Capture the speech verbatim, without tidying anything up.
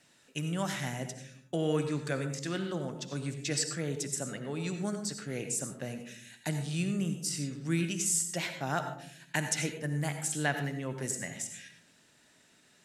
in your head, or you're going to do a launch, or you've just created something, or you want to create something, and you need to really step up and take the next level in your business.